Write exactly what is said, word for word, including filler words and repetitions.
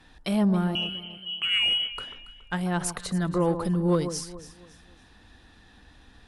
Am I? I asked in a broken voice.